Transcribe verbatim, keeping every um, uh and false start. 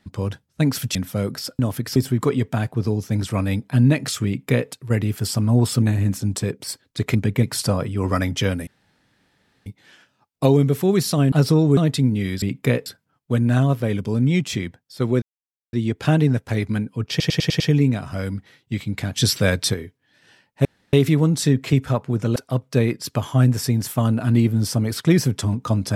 Pod. Thanks for tuning, folks. Norfolk says we've got your back with all things running, and next week get ready for some awesome hints and tips to kickstart your running journey. Oh, and before we sign, as always, exciting news, get we're now available on YouTube. So whether you're pounding the pavement or ch- ch- chilling at home, you can catch us there too. Hey, if you want to keep up with the updates, behind the scenes fun, and even some exclusive t- content,